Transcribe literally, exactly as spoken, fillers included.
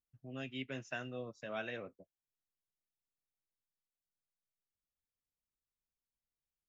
Uno aquí pensando, se vale otro.